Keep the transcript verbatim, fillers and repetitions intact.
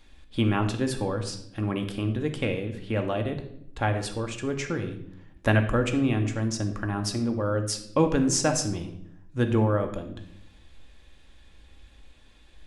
He mounted his horse, and when he came to the cave, he alighted, tied his horse to a tree, then approaching the entrance and pronouncing the words, "Open, Sesame!" the door opened.